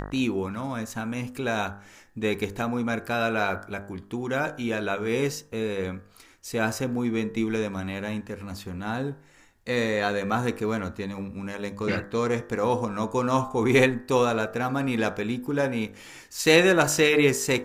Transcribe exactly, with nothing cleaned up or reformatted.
activo, ¿no? Esa mezcla de que está muy marcada la, la cultura y a la vez eh, se hace muy vendible de manera internacional. Eh, además de que, bueno, tiene un, un elenco de actores, pero ojo, no conozco bien toda la trama ni la película, ni sé de la serie, sé